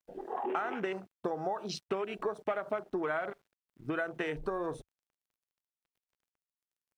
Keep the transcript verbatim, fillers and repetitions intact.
Ande tomó históricos para facturar durante estos